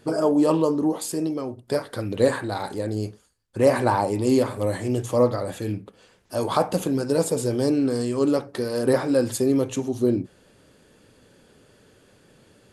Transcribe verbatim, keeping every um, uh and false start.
بقى ويلا نروح سينما وبتاع، كان رحلة ع- يعني رحلة عائلية، احنا رايحين نتفرج على فيلم. او حتى في المدرسة زمان يقول لك رحلة السينما تشوفوا فيلم.